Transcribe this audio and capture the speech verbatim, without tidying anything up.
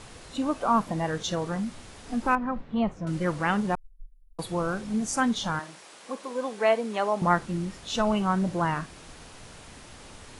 She looked often at her children, and thought how handsome their rounded-up tails were in the sunshine, with the little red and yellow markings showing on the black.